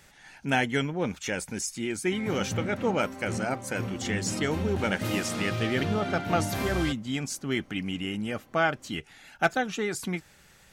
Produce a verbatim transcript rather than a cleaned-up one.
На Гёнвон, в частности, заявила, что готова отказаться от участия в выборах, если это вернет атмосферу единства и примирения в партии, а также смягчит